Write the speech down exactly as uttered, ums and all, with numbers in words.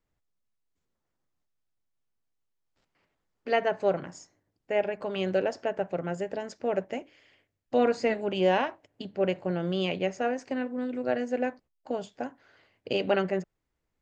Plataformas. Te recomiendo las plataformas de transporte por seguridad y por economía. Ya sabes que en algunos lugares de la costa, eh, bueno, aunque en